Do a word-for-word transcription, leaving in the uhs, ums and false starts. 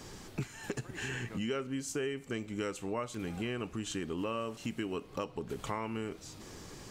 You guys be safe. Thank you guys for watching again. Appreciate the love. Keep it with, up with the comments.